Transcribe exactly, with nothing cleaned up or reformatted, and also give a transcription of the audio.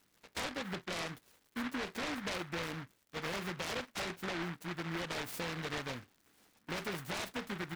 out of the plant into a closed-by drain that has a direct pipe flow into the nearby Seine River. Let us draft it to the